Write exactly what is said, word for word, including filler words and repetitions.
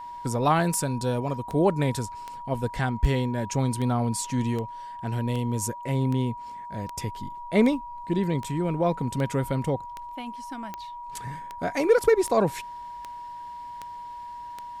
Alliance, and uh, one of the coordinators of the campaign uh, joins me now in studio, and her name is Amy uh, Teki. Amy, good evening to you and welcome to Metro F M Talk. Thank you so much. Uh, Amy, let's maybe start off